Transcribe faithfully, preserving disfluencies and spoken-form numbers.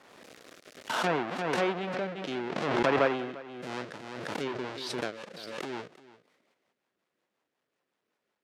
はい、対人関係をバリバリなんか英語にしてたし、